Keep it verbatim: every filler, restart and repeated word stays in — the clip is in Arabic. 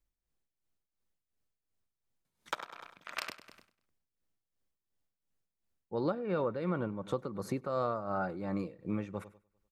والله هو دايما الماتشات البسيطة، آه، يعني مش بفضل